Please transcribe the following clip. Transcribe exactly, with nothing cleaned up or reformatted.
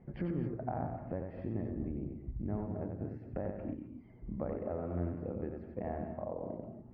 Patron is affectionately known as the Specky by elements of its fan following.